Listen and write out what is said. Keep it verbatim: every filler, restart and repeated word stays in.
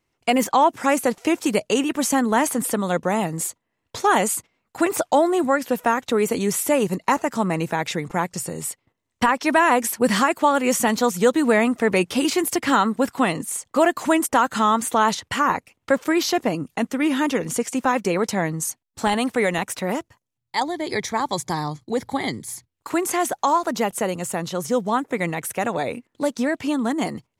And is all priced at fifty to eighty percent less than similar brands. Plus, Quince only works with factories that use safe and ethical manufacturing practices. Pack your bags with high-quality essentials you'll be wearing for vacations to come with Quince. Go to quince.com slash pack for free shipping and three sixty-five day returns. Planning for your next trip? Elevate your travel style with Quince. Quince has all the jet-setting essentials you'll want for your next getaway, like European linen,